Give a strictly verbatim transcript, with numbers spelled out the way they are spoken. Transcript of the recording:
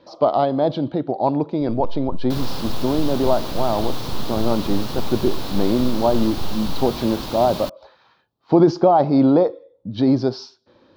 But I imagine people onlooking and watching what Jesus was doing, they'd be like, wow, what's going on, Jesus? That's a bit mean. Why are you, you torturing this guy? But for this guy, he let Jesus